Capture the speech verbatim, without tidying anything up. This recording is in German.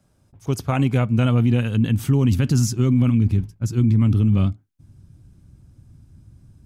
kurz Panik gehabt und dann aber wieder entflohen. Ich wette, es ist irgendwann umgekippt, als irgendjemand drin war.